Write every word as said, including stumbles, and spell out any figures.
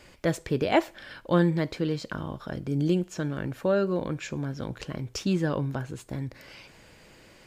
das P D F und natürlich auch äh, den Link zur neuen Folge und schon mal so einen kleinen Teaser, um was es denn